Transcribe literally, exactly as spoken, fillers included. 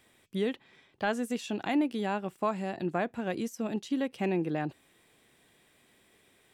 spielt, da sie sich schon einige Jahre vorher in Valparaíso in Chile kennengelernt